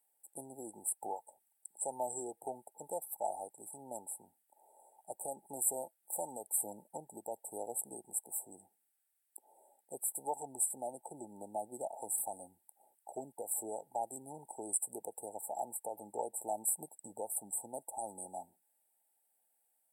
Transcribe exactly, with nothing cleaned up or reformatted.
in Regensburg, Sommerhöhepunkt unter freiheitlichen Menschen, Erkenntnisse, Vernetzung und libertäres Lebensgefühl. Letzte Woche musste meine Kolumne mal wieder ausfallen. Grund dafür war die nun größte libertäre Veranstaltung Deutschlands mit über fünfhundert Teilnehmern.